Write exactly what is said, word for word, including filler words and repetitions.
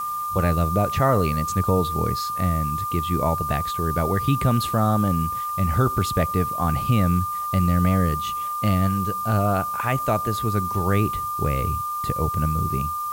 what I love about Charlie, and it's Nicole's voice, and gives you all the backstory about where he comes from and, and her perspective on him and their marriage. And uh, I thought this was a great way to open a movie.